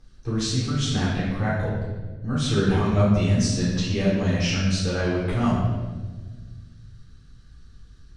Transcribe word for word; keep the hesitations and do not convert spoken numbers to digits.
The receiver snapped and crackled. Mercer had hung up the instant he had my assurance that I would come.